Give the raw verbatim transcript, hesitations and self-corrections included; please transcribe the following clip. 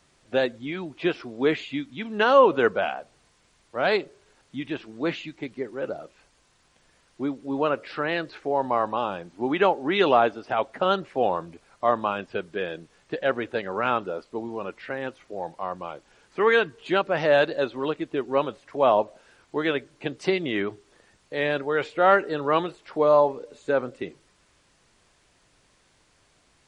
that you just wish you, you know they're bad, right? You just wish you could get rid of. We, we want to transform our minds. What we don't realize is how conformed our minds have been to everything around us, but we want to transform our minds. So we're going to jump ahead as we're looking at Romans twelve. We're going to continue, and we're going to start in Romans twelve seventeen.